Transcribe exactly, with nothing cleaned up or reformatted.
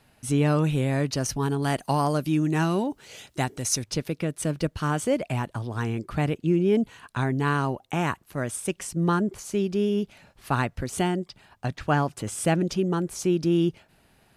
Zio here. Just want to let all of you know that the certificates of deposit at Alliant Credit Union are now at, for a six-month C D, five percent, a twelve to seventeen-month C D,